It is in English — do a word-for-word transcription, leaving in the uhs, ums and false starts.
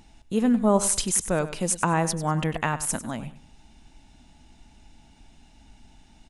Even whilst he spoke, his eyes wandered absently.